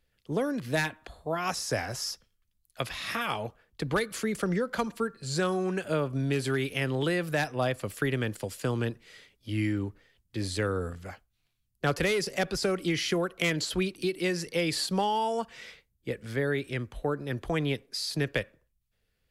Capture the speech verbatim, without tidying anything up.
Learn that process of how to break free from your comfort zone of misery and live that life of freedom and fulfillment you deserve. Now, today's episode is short and sweet. It is a small yet very important and poignant snippet